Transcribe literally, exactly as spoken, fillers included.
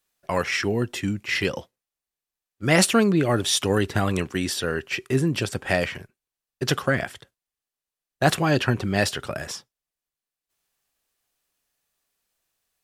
are sure to chill. Mastering the art of storytelling and research isn't just a passion, it's a craft. That's why I turned to Masterclass.